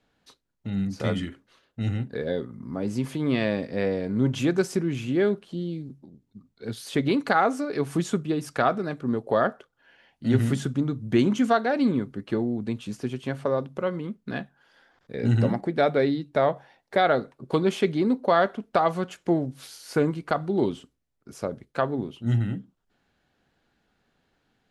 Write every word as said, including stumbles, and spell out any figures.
Hum, sabe? entendi. Uhum. É, mas enfim, é, é, no dia da cirurgia, o que eu cheguei em casa, eu fui subir a escada, né, pro meu quarto, e eu fui Uhum. subindo bem devagarinho, porque o dentista já tinha falado pra mim, né? É, toma Uhum. cuidado aí e tal. Cara, quando eu cheguei no quarto, tava, tipo, sangue cabuloso, sabe? Cabuloso. Uhum.